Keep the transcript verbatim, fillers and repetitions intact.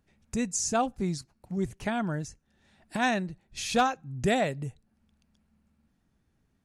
did selfies with cameras, and shot dead